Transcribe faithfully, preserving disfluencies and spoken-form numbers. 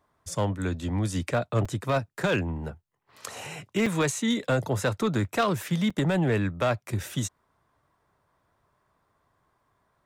ensemble du Musica Antiqua Köln. Et voici un concerto de Carl Philipp Emanuel Bach, fils